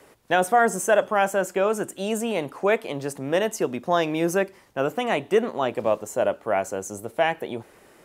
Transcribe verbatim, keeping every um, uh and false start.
Now, as far as the setup process goes, it's easy and quick. In just minutes, you'll be playing music. Now, the thing I didn't like about the setup process is the fact that you